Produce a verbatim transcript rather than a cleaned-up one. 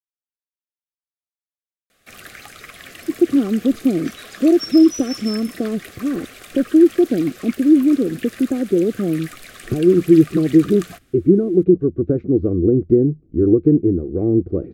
The times will change. Go to quince.com slash pass for free shipping and three hundred sixty-five day returns. Hiring for your small business? If you're not looking for professionals on LinkedIn, you're looking in the wrong place.